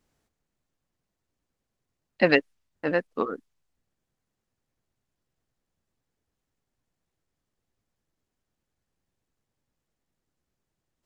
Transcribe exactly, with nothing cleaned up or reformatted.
Evet. Evet, doğru.